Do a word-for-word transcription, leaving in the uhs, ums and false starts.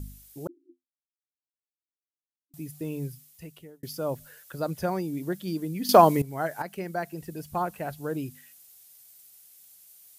these things, take care of yourself. Because I'm telling you, Ricky, even you saw me more. I, I came back into this podcast ready.